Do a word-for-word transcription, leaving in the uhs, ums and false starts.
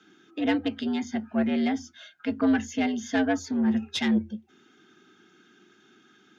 Eran pequeñas acuarelas que comercializaba su marchante.